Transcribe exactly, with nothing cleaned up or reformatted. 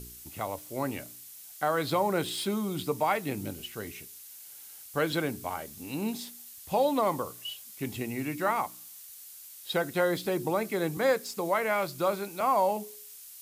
In California, Arizona sues the Biden administration. President Biden's poll numbers continue to drop. Secretary of State Blinken admits the White House doesn't know